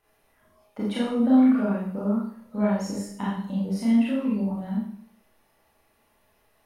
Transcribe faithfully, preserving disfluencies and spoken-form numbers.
The Jordan driver rises an indecentral woman.